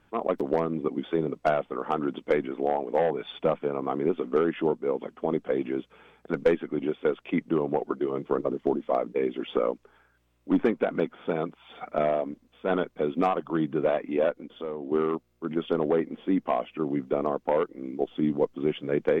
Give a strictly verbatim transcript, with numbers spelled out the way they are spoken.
not like the ones that we've seen in the past that are hundreds of pages long with all this stuff in them. I mean, this is a very short bill, it's like twenty pages, and it basically just says keep doing what we're doing for another forty-five days or so. We think that makes sense. Um, Senate has not agreed to that yet, and so we're we're just in a wait-and-see posture. We've done our part, and we'll see what position they take.